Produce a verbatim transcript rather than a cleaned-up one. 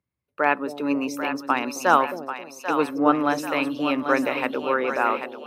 Brad was doing these things by himself, it was one less thing he and Brenda had to worry about.